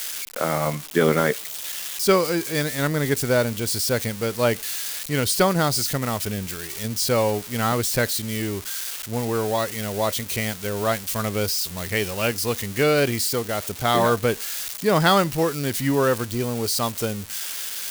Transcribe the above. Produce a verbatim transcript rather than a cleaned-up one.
um, the other night. So, and, and I'm going to get to that in just a second, but like, you know, Stonehouse is coming off an injury. And so, you know, I was texting you when we were, you know, watching camp. They were right in front of us. I'm like, hey, the leg's looking good. He's still got the power. Yeah. But, you know, how important, if you were ever dealing with something,